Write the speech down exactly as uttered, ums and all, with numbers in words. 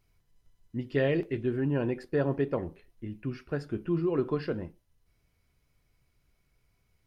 Michael est devenu un expert en pétanque, il touche presque toujours le cochonnet.